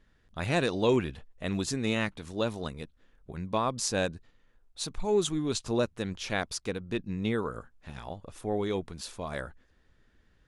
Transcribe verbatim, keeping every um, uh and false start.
I had it loaded and was in the act of leveling it when Bob said, "Suppose we was to let them chaps get a bit nearer, Hal, afore we opens fire."